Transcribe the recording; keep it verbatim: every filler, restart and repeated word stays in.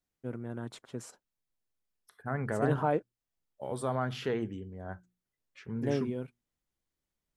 Diyorum yani açıkçası. Kanka Senin ben hay o zaman şey diyeyim ya. Şimdi ne şu diyor?